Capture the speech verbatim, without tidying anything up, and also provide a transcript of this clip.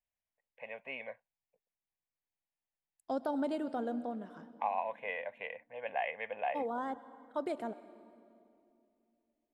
เพนัลตี้ไหมโอ้ต้องไม่ได้ดูตอนเริ่มต้นนะคะอ๋อโอเคโอเคไม่เป็นไรไม่เป็นไรเพราะว่าเขาเบียดกัน